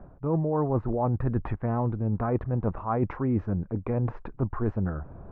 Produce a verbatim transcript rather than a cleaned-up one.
Though Moore was wanted to found an indictment of high treason against the prisoner.